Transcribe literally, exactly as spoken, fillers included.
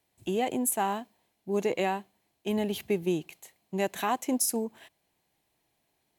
er ihn sah, wurde er innerlich bewegt. Und er trat hinzu,